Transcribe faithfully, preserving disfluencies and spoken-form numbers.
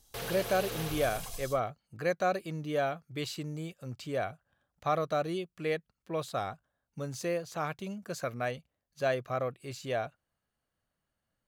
greater India एबा greater India बेसिननि ओंथिया भारतारि प्लेट प्लसआ मोनसे साहाथिं गोसारनाय जाय भारत-एसिया